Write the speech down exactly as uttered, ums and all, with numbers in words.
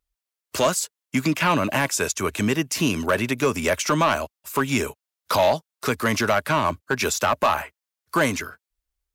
Plus, you can count on access to a committed team ready to go the extra mile for you. Call, click Grainger dot com, or just stop by. Grainger,